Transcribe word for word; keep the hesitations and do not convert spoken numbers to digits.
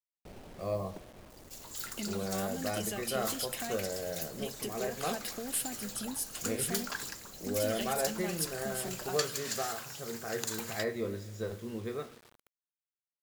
اه Im Rahmen dieser Tätigkeit legte Burkhard Hofer die Dienstprüfung und die Rechtsanwaltsprüfung ab.